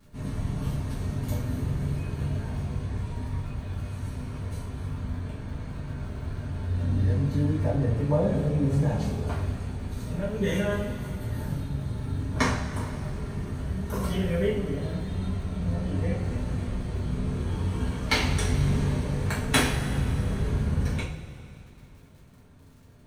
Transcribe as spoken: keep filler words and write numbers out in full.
Em chưa biết cảm nhận cái mới nó như thế nào. Nó cũng vậy thôi. Chỉ là biết như vậy.